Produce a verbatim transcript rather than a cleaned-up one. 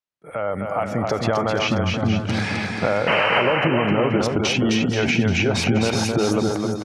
Um, I think Tatiana, she, uh, a lot of people don't know this, but she, you know, she just missed the